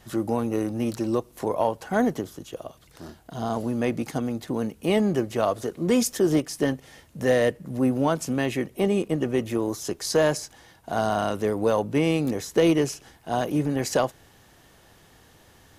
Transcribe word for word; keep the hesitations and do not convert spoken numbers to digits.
We're going to need to look for alternatives to jobs. Uh, we may be coming to an end of jobs, at least to the extent that we once measured any individual's success, uh, their well-being, their status, uh, even their self